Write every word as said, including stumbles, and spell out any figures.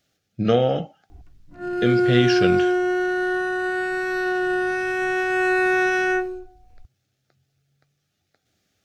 nor impatient.